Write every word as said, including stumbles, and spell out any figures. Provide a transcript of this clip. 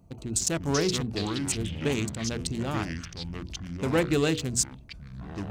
to separation distances based on their T I. The regulations